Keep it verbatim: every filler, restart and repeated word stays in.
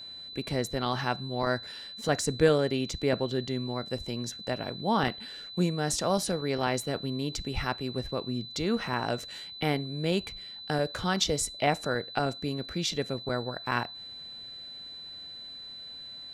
because then I'll have more flexibility to be able to do more of the things that I want. We must also realize that we need to be happy with what we do have and make a conscious effort of being appreciative of where we're at.